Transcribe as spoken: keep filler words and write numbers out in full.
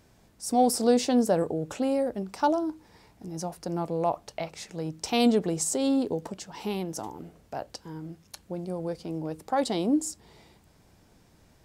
Small solutions that are all clear in colour, and there's often not a lot to actually tangibly see or put your hands on. But um, when you're working with proteins,